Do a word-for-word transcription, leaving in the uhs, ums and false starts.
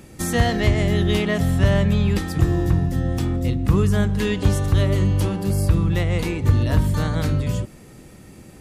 Sa mère et la famille autour, elle pose un peu distraite au doux soleil de la fin du jour.